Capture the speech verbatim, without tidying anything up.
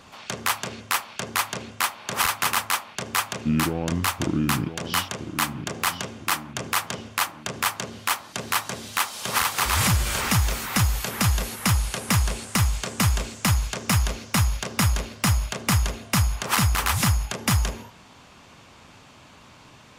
Iran Remix.